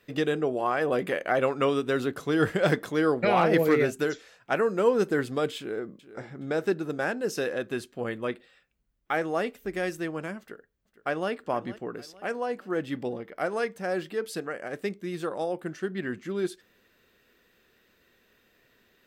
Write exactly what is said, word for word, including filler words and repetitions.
get into why. Like, I don't know that there's a clear, a clear why oh, well, for yeah. this. There, I don't know that there's much uh, method to the madness at, at this point. Like, I like the guys they went after. I like Bobby I like, Portis. I like, I like Reggie Bullock. I like Taj Gibson. Right? I think these are all contributors. Julius.